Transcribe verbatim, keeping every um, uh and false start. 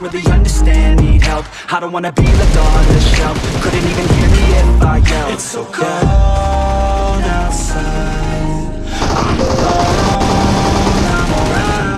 really understand, need help. I don't wanna be left on the shelf. Couldn't even hear me if I yelled. It's so cold outside, I'm alone.